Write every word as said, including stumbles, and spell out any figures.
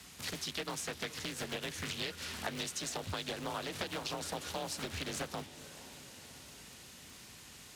critiqué dans cette crise des réfugiés. Amnesty s'en prend également à l'état d'urgence en France depuis les attentats.